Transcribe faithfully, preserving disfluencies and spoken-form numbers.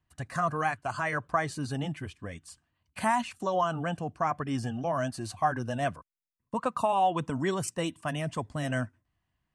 to counteract the higher prices and interest rates. Cash flow on rental properties in Lawrence is harder than ever. Book a call with the Real Estate Financial Planner